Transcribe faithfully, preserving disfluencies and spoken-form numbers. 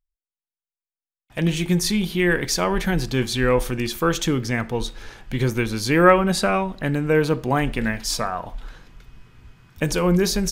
And as you can see here, Excel returns div zero for these first two examples because there's a zero in a cell and then there's a blank in a cell. And so in this instance,